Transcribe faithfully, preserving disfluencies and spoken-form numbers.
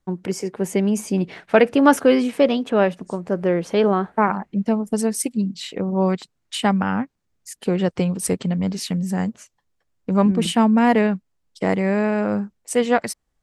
Não preciso que você me ensine. Fora que tem umas coisas diferentes, eu acho, no computador, sei lá. Tá, então eu vou fazer o seguinte: eu vou te chamar, que eu já tenho você aqui na minha lista de amizades, e vamos Hum. puxar uma Aran. Que a Aran. Você já,